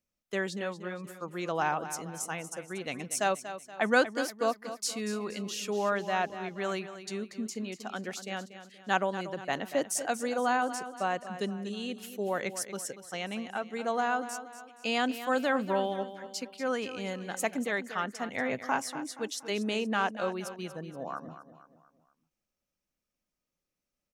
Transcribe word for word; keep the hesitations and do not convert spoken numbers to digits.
there's no room for read-alouds in the science of reading. And so I wrote this book to ensure that we really do continue to understand not only the benefits of read-alouds, but the need for explicit planning of read-alouds and for their role, particularly in secondary content area classrooms, which they may not always be the norm.